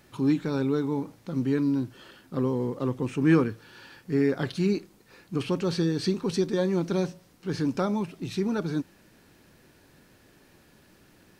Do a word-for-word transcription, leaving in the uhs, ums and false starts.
Perjudica, de luego, también a, lo, a los consumidores. Eh, aquí, nosotros hace cinco o siete años atrás presentamos, hicimos una presentación